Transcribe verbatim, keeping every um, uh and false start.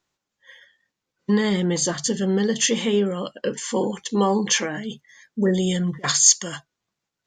The name is that of a military hero at Fort Moultrie, William Jasper.